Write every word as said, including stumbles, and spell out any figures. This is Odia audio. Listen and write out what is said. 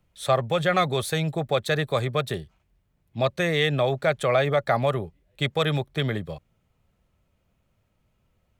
ସର୍ବଜାଣ ଗୋସେଇଁଙ୍କୁ ପଚାରି କହିବ ଯେ, ମତେ ଏ ନଉକା ଚଳାଇବା କାମରୁ କିପରି ମୁକ୍ତି ମିଳିବ ।